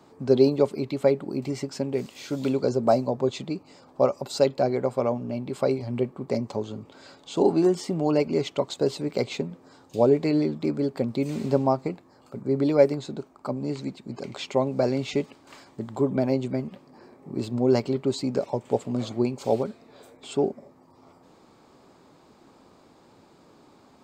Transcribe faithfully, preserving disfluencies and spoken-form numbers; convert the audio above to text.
The range of eighty-five to eighty-six hundred should be looked as a buying opportunity or upside target of around ninety-five hundred to ten thousand. So we will see more likely a stock specific action. Volatility will continue in the market, but we believe I think so the companies which with a strong balance sheet with good management is more likely to see the outperformance going forward. So